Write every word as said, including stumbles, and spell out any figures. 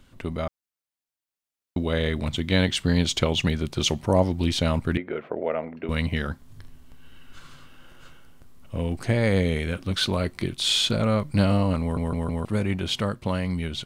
to about the way. Once again, experience tells me that this will probably sound pretty good for what I'm doing here. Okay, that looks like it's set up now, and we're, we're, we're ready to start playing music.